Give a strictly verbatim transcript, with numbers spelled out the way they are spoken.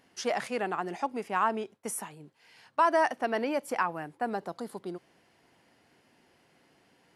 شيء أخيرا عن الحكم في عام تسعين. بعد ثمانية أعوام تم توقيف بن